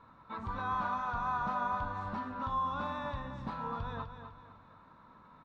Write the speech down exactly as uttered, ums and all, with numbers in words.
Flash no es bueno.